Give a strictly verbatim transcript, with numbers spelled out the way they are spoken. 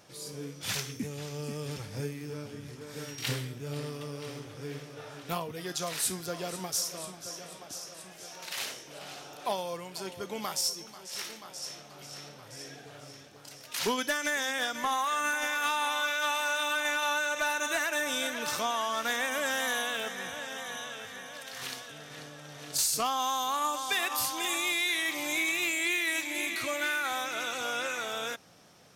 حیدر حیدر ناله جان سوز اگر مست آروم زک بگو مستی بودن ما بر در این خانه ثابت می